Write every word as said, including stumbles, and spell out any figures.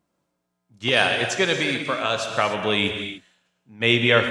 Yeah, it's going to be for us probably maybe our